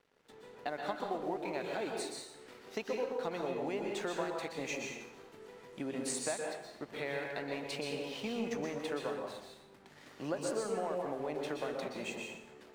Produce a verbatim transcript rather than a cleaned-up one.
and are comfortable working at heights, think about becoming a wind turbine technician. You would inspect, repair, and maintain huge wind turbines. Let's learn more from a wind turbine technician.